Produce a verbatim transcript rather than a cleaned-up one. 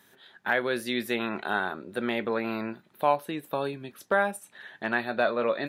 I was using um, the Maybelline Falsies Volume Express, and I had that little